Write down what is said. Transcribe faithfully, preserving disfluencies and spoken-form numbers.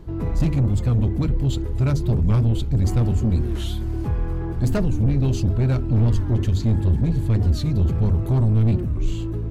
Siguen buscando cuerpos trastornados en Estados Unidos. Estados Unidos supera los ochocientos mil fallecidos por coronavirus.